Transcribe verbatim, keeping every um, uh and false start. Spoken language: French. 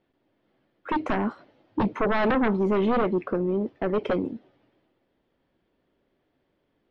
Plus tard, il pourra alors envisager la vie commune avec Annie.